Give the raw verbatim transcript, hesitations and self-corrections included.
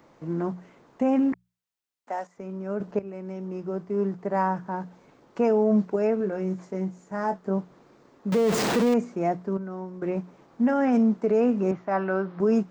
Ten cuenta, Señor, que el enemigo te ultraja, que un pueblo insensato desprecia tu nombre. No entregues a los buitres